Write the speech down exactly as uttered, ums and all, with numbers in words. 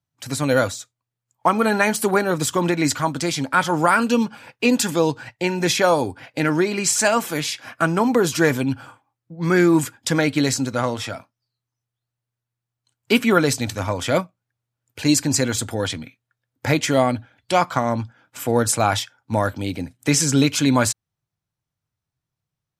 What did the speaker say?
to the Sunday Roast. I'm going to announce the winner of the Scrumdiddly's competition at a random interval in the show, in a really selfish and numbers-driven move to make you listen to the whole show. If you are listening to the whole show, please consider supporting me. Patreon.com forward slash Mark Megan. This is literally my